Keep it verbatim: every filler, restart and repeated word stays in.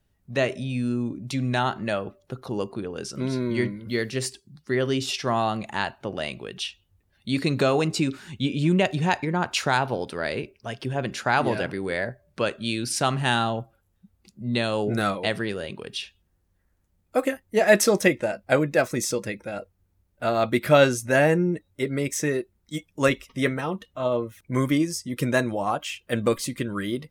that you do not know the colloquialisms. Mm. You're you're just really strong at the language. You can go into you you ne- you have you're not traveled, right? Like you haven't traveled yeah. everywhere, but you somehow know no. every language. Okay. Yeah, I'd still take that. I would definitely still take that. Uh, because then it makes it like the amount of movies you can then watch and books you can read